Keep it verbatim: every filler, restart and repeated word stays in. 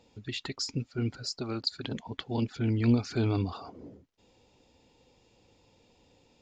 der wichtigsten Filmfestivals für den Autorenfilm junger Filmemacher.